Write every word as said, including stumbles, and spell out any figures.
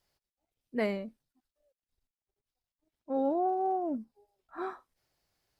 네. 오.